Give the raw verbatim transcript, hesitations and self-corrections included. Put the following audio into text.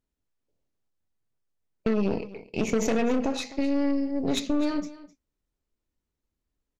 E, e sinceramente acho que neste momento